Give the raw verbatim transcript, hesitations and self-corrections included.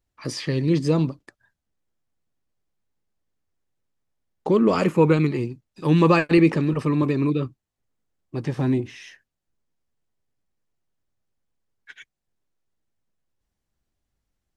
شايلنيش ذنبك. كله عارف هو بيعمل ايه، هم بقى ليه بيكملوا في اللي هم بيعملوه ده؟ ما تفهميش.